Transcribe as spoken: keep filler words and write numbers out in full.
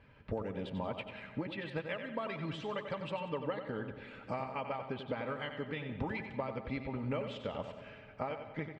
reported as much, which is that everybody who sort of comes on the record uh, about this matter after being briefed by the people who know stuff uh,